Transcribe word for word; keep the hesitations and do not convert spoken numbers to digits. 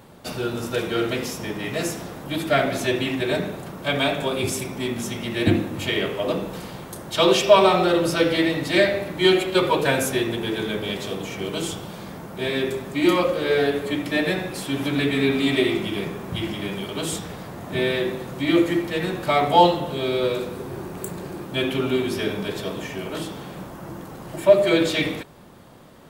görmek istediğiniz, lütfen bize bildirin. Hemen o eksikliğimizi giderip şey yapalım. Çalışma alanlarımıza gelince biyokütle potansiyelini belirlemeye çalışıyoruz. E, biyokütlenin sürdürülebilirliği ile ilgili ilgileniyoruz. E, biyokütlenin karbon e, nötrlüğü üzerinde çalışıyoruz. Ufak ölçekte